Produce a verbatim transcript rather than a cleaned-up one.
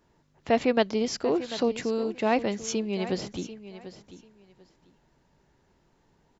Fairfield Methodist School, Soo Chow Drive and Sim University.